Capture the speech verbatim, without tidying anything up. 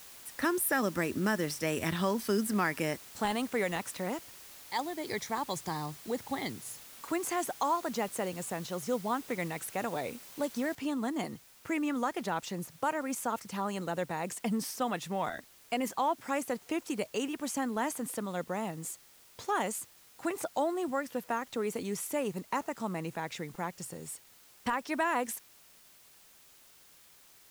Come celebrate Mother's Day at Whole Foods Market. Planning for your next trip? Elevate your travel style with Quince. Quince has all the jet-setting essentials you'll want for your next getaway, like European linen, premium luggage options, buttery soft Italian leather bags, and so much more. And is all priced at fifty to eighty percent less than similar brands. Plus, Quince only works with factories that use safe and ethical manufacturing practices. Pack your bags